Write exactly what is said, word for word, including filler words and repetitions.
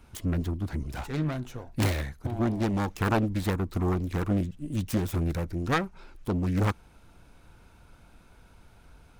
만 정도 됩니다. 제일 많죠. 예. 그리고 어. 이제 뭐 결혼 비자로 들어온 결혼 이주 여성이라든가 또 뭐 유학